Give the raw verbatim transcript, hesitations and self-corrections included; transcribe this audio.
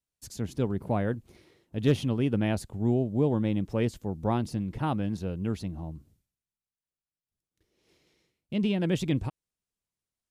Masks are still required. Additionally, the mask rule will remain in place for Bronson Commons, a nursing home. Indiana-Michigan